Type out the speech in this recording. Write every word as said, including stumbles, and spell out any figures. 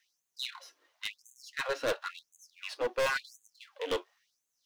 Resalta el mismo pedazo de lo